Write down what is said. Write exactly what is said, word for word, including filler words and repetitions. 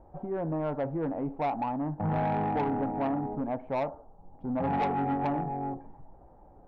here and there as I hear an A flat minor, chord we've been playing, to an F sharp, which is another chord we've been playing.